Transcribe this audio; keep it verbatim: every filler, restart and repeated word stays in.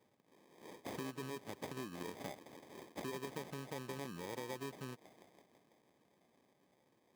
세금을 걷기 위해서 지역에서 생산되는 여러가지 생